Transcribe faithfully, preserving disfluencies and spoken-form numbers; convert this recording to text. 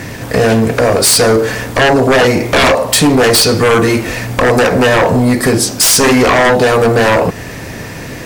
And uh, so on the way up to Mesa Verde on that mountain, you could see all down the mountain